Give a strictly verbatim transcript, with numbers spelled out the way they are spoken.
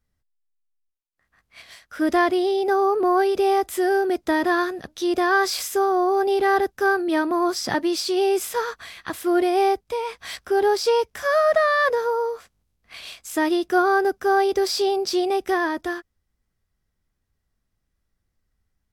二人の思い出集めたら泣き出しそうになるかみもう寂しさ溢れて苦しくなる最後の恋と信じ願った